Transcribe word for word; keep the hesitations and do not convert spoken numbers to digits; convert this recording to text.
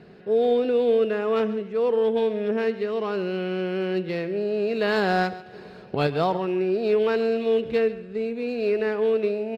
يقولون واهجرهم هجرا جميلا وذرني والمكذبين أولي